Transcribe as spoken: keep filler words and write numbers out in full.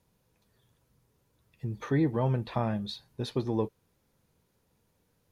In pre-Roman times, this was the location